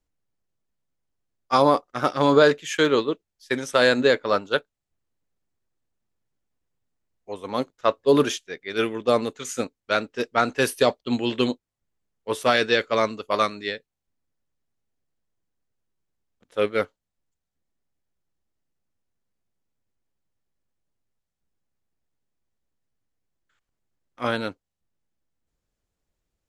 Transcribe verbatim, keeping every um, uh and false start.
Ama ama belki şöyle olur. Senin sayende yakalanacak. O zaman tatlı olur işte. Gelir burada anlatırsın. Ben te- ben test yaptım, buldum. O sayede yakalandı falan diye. Tabii. Aynen.